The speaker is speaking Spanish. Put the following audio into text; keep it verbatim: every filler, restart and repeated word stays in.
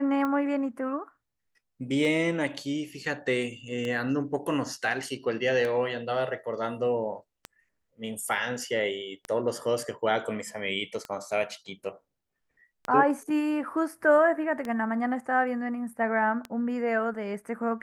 Ne, muy bien, ¿y tú? Bien, aquí fíjate, eh, ando un poco nostálgico el día de hoy, andaba recordando mi infancia y todos los juegos que jugaba con mis amiguitos cuando estaba chiquito. ¿Tú? Ay, sí, justo, fíjate que en la mañana estaba viendo en Instagram un video de este juego